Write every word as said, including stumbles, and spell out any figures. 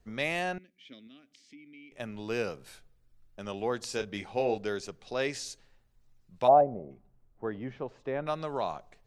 man shall not see me and live. And the Lord said, behold, there is a place by me where you shall stand on the rock.